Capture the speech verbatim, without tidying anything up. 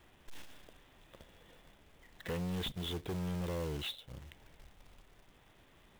Конечно же, ты мне нравишься.